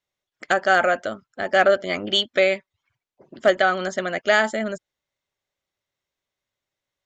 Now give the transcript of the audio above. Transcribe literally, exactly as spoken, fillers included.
a cada rato. A cada rato tenían gripe, faltaban una semana a clases, una